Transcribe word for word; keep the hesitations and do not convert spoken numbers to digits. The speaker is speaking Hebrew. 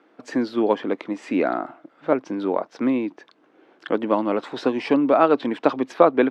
הצנזורה של הכנסייה ועל צנזורה עצמית. לא דיברנו על הדפוס הראשון בארץ שנפתח בצפת ב-אלף